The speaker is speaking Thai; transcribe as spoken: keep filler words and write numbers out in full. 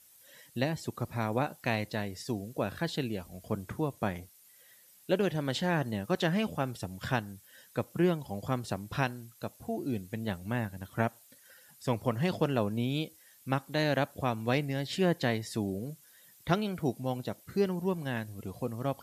และสุขภาวะกายใจสูงกว่าค่าเฉลี่ยของคนทั่วไปและโดยธรรมชาติเนี่ยก็จะให้ความสำคัญกับเรื่องของความสัมพันธ์กับผู้อื่นเป็นอย่างมากนะครับส่งผลให้คนเหล่านี้มักได้รับความไว้เนื้อเชื่อใจสูงทั้งยังถูกมองจากเพื่อนร่วมงานหรือคนรอบ